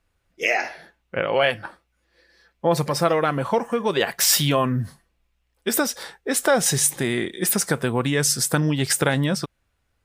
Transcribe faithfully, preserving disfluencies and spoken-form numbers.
Yeah. Pero bueno, vamos a pasar ahora a mejor juego de acción. Estas, estas, este, estas categorías están muy extrañas.